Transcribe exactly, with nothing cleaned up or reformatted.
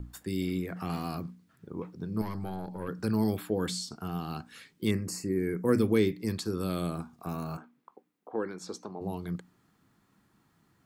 the uh, the normal or the normal force uh, into or the weight into the uh, coordinate system along and